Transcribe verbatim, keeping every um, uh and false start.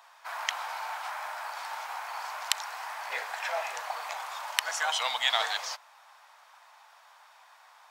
Here, try here quick. Okay, so I'm gonna get out of this.